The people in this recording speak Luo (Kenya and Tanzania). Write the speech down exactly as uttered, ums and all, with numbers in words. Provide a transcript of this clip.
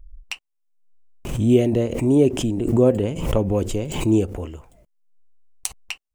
Yiende nie kind gode to boche nie polo.